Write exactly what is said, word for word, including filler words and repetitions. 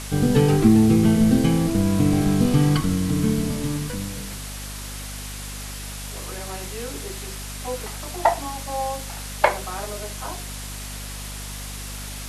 we're going to want to do is just poke a couple small holes in the bottom of the cup.